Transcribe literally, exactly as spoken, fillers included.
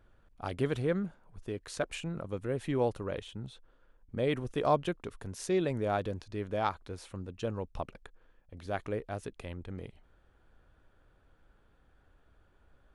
I give it him, with the exception of a very few alterations, made with the object of concealing the identity of the actors from the general public, exactly as it came to me.